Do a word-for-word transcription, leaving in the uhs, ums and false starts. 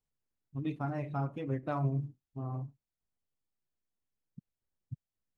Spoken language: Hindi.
अभी खाना खा के बैठा हूँ। हाँ।